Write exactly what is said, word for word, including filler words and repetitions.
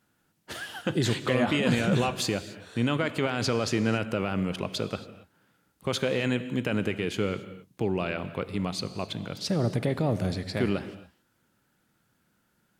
isukkeja, pieniä lapsia, niin ne on kaikki vähän sellaisia, ne näyttää vähän myös lapselta. Koska ei ne, mitä ne tekee, syö pullaa ja on himassa lapsen kanssa. Seura tekee kaltaiseksi. Kyllä.